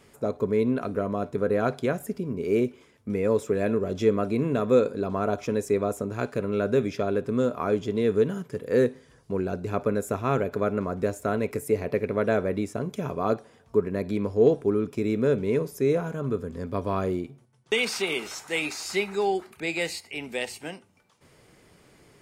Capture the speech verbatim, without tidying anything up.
දක්වමින් අග්‍රාමාත්‍යවරයා කියා සිටින්නේ මේ ඕස්ට්‍රේලියානු රජය මගින් නව ළමාරක්ෂණ සේවා සඳහා කරන ලද විශාලතම ආයෝජනය වන අතර මුල් අධ්‍යාපන සහ රැකවරණ මධ්‍යස්ථාන එකසිය හැටකට වඩා වැඩි සංඛ්‍යාවක් ගොඩනැගීම හෝ පුළුල් කිරීම මේ ඔස්සේ ආරම්භ වන බවයි. This is the single biggest investment